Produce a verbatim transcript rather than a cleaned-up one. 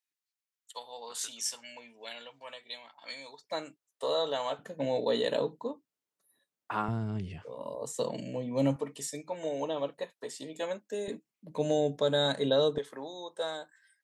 Oh, No sé sí, tú. son muy buenos los buena crema. A mí me gustan toda la marca como Guayarauco. Ah, ya. Oh, son muy buenos porque son como una marca específicamente como para helados de fruta